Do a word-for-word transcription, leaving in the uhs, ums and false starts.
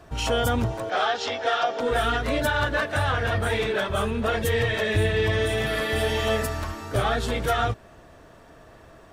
अक्षरं काशिकापुराधिनाथ कालभैरवं भजे काशिका